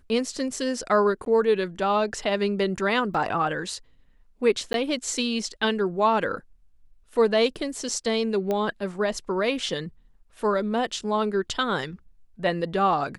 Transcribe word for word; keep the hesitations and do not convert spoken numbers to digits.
Instances are recorded of dogs having been drowned by otters, which they had seized under water, for they can sustain the want of respiration for a much longer time than the dog.